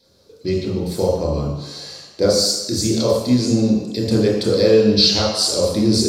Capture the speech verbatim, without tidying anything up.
Mecklenburg-Vorpommern, dass sie auf diesen intellektuellen Schatz, auf dieses